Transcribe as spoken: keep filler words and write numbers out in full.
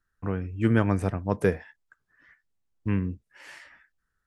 유명한 사람 어때? 음.